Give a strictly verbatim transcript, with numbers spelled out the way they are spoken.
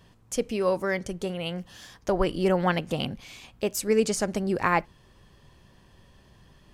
tip you over into gaining the weight you don't want to gain. It's really just something you add.